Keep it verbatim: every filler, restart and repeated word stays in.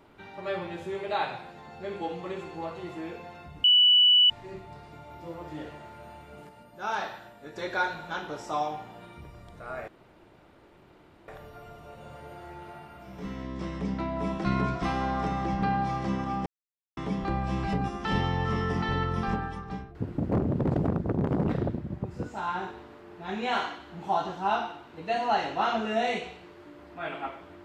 ทำไมผมจะซื้อไม่ได้เงินผมบริสุทธิ์พอที่ซื้อโทษทีได้เดี๋ยวเจอกันงานเปิดซองได้คุณศึกษางานเนี้ยผมขอเถอะครับอยากได้เท่าไหร่ว่ามาเลยไม่หรอกครับ